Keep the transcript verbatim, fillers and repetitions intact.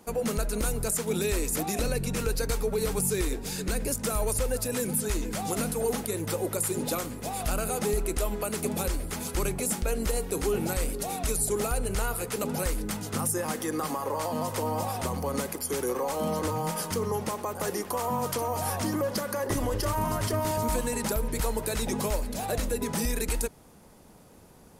Abo monate nang ka se bolese di lala ke dilo tša ka go boya bosele na ke star wa sone tšhelentse monate wa weekend ka o ka seng jam ara ga be ke kampane ke pan gore ke spend the whole night ke solane na ga ke na pride na se ha ke na maroko ba mpona ke tshwere rolo tšono papata dikoto dilo tša ka di mojojo mfene di jampi ka mo ka le dikota a di ta di biri ke